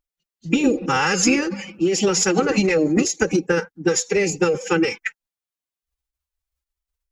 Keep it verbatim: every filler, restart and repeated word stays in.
Viu a Àsia i és la segona guineu més petita després del fennec.